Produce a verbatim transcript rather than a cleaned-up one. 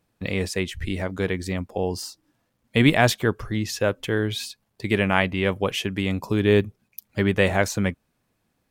and A S H P have good examples. Maybe ask your preceptors to get an idea of what should be included. Maybe they have some